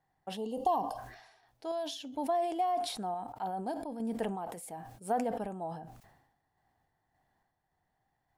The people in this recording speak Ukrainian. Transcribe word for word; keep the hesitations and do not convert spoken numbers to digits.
може й літак. Тож, буває лячно, але ми повинні триматися задля перемоги.